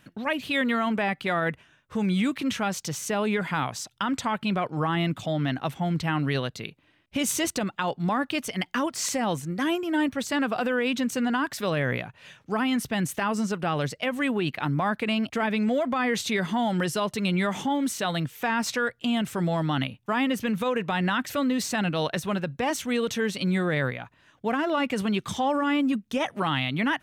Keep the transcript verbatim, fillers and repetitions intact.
right here in your own backyard whom you can trust to sell your house. I'm talking about Ryan Coleman of Hometown Realty. His system outmarkets and outsells ninety-nine percent of other agents in the Knoxville area. Ryan spends thousands of dollars every week on marketing, driving more buyers to your home, resulting in your home selling faster and for more money. Ryan has been voted by Knoxville News Sentinel as one of the best realtors in your area. What I like is when you call Ryan, you get Ryan. You're not